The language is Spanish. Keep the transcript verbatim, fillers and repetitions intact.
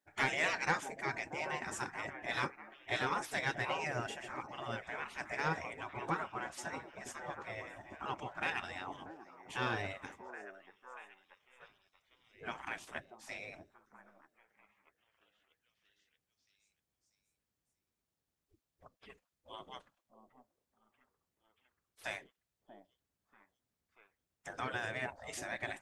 calidad gráfica que tiene, o sea, el, el, el avance que ha tenido, yo ya me acuerdo del primer G T A y lo comparo con el seis y es algo que no lo puedo creer, digamos. Ya eh, los reflejos, sí. Sí, el doble de bien, y se ve que le